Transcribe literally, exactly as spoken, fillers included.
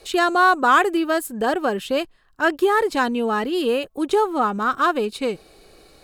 શ્યામા બાળ દિવસ દર વર્ષે અગિયાર જાન્યુઆરીએ ઉજવવામાં આવે છે.